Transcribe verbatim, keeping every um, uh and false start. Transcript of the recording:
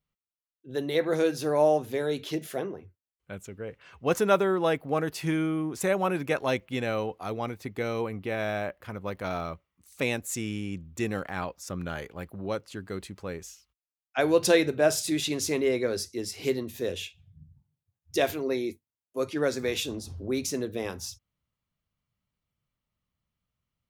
the neighborhoods are all very kid friendly. That's so great. What's another, like, one or two say I wanted to get, like, you know, I wanted to go and get kind of like a fancy dinner out some night. Like, what's your go-to place? I will tell you the best sushi in San Diego is is Hidden Fish. Definitely book your reservations weeks in advance.